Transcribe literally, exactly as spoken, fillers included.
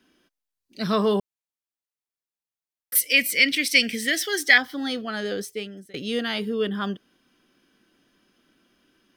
Oh, it's, it's interesting because this was definitely one of those things that you and I who and hummed